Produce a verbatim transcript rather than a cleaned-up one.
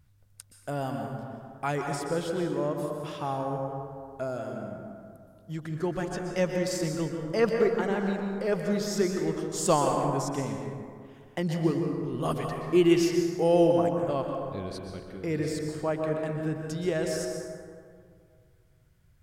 Um, I especially love how um, you can go back to every single, every, and I mean every single song in this game, and you will love it. It is, oh my god. It is quite good. It is quite good, and the D S